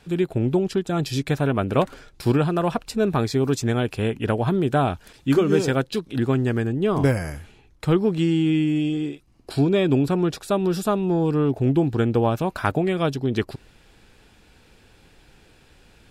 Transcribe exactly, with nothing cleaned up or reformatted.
들이 공동 출자한 주식회사를 만들어 둘을 하나로 합치는 방식으로 진행할 계획이라고 합니다. 이걸 그게... 왜 제가 쭉 읽었냐면은요. 네. 결국 이 군의 농산물, 축산물, 수산물을 공동 브랜드화해서 가공해가지고 이제 구...